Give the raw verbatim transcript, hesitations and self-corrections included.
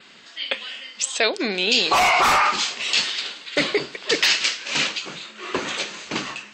So mean.